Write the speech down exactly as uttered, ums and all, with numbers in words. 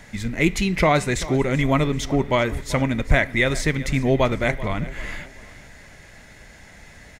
He's in eighteen tries they scored, only one of them scored by someone in the pack, the other seventeen all by the back line.